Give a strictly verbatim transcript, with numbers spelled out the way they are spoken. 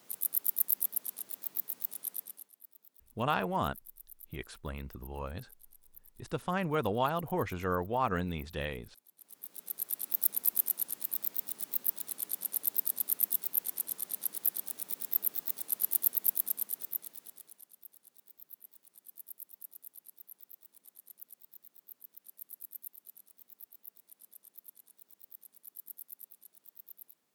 "What I want," he explained to the boys, "is to find where the wild horses are watering these days."